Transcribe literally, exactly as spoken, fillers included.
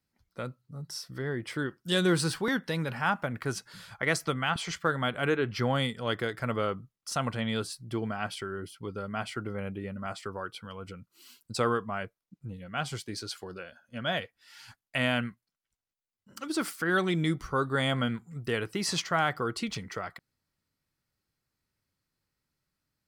That that's very true. Yeah, there was this weird thing that happened because I guess the master's program, I, I did a joint, like a kind of a simultaneous dual master's with a master of divinity and a master of arts and religion. And so I wrote my you know master's thesis for the M A, and it was a fairly new program, and they had a thesis track or a teaching track.